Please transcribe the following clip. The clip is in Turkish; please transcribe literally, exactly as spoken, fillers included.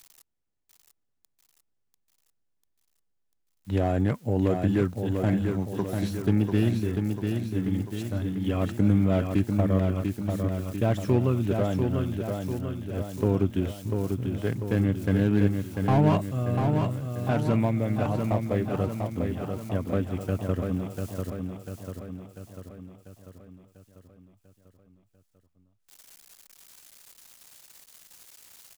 Yani olabilir, olabilir. Hukuk sistemi değil, sistemi değil dediğim işte hani yargının verdiği karar, bir karar. Gerçi olabilir, gerçi olabilir, olabilir. Doğru diyorsun, doğru diyorsun. Denir, denebilir. Ama, ama her zaman ben bir hata payı bırakamam. Yapay zeka tarafını, tarafını, tarafını, tarafını.